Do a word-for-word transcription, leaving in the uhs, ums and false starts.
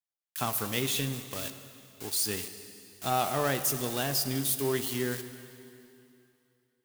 confirmation, but we'll see. Uh, all right, so the last news story here